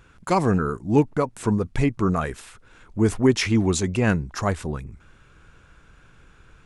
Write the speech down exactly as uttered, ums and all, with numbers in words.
Governor looked up from the paper knife, with which he was again trifling.